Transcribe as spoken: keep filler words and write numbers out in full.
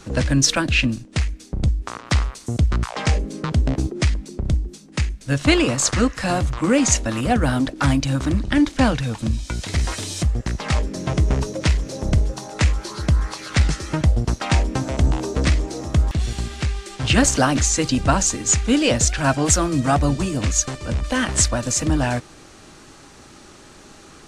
The construction. The Phileas will curve gracefully around Eindhoven and Veldhoven. Just like city buses, Phileas travels on rubber wheels, but that's where the similarity